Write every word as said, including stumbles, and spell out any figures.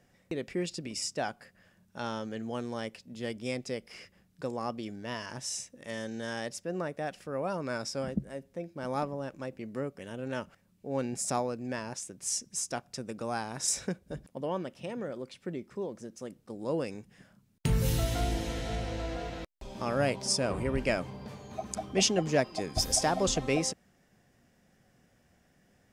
It appears to be stuck um, in one like gigantic globby mass, and uh, it's been like that for a while now, so I, I think my lava lamp might be broken. I don't know. One solid mass that's stuck to the glass. Although on the camera it looks pretty cool because it's like glowing. Alright, so here we go. Mission objectives. Establish a base